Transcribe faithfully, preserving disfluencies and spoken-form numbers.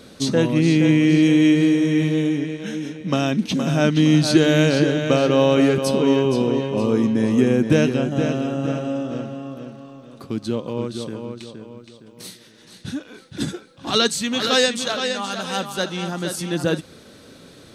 من که همیشه برای تو آینه دقم، کجا عاشق. حالا چی میخوای امشب؟ اینا همه حرف زدی، همه سینه زدی.